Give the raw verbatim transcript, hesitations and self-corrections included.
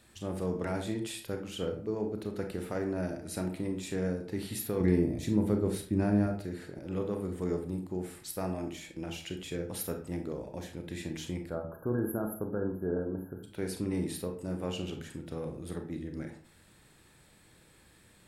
Można wyobrazić, także byłoby to takie fajne zamknięcie tej historii zimowego wspinania, tych lodowych wojowników, stanąć na szczycie ostatniego ośmiotysięcznika. Który z nas to będzie? Myślę, że to jest mniej istotne. Ważne, żebyśmy to zrobili my.